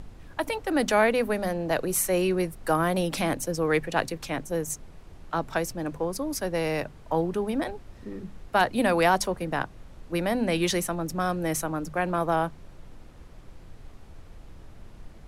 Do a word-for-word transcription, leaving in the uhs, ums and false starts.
I think the majority of women that we see with gynae cancers or reproductive cancers are postmenopausal, so they're older women. Mm. But, you know, we are talking about women. They're usually someone's mum, they're someone's grandmother.